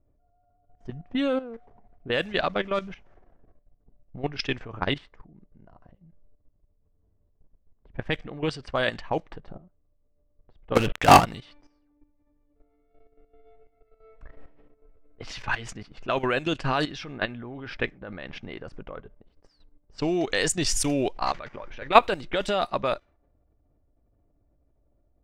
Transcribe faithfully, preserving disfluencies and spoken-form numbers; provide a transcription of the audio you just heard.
Sind wir... Werden wir abergläubisch? Monde stehen für Reichtum. Nein. Die perfekten Umrisse zweier Enthaupteter. Das bedeutet gar nichts. Ich weiß nicht. Ich glaube, Randall Tarly ist schon ein logisch denkender Mensch. Nee, das bedeutet nichts. So, er ist nicht so abergläubisch. Er glaubt an die Götter, aber...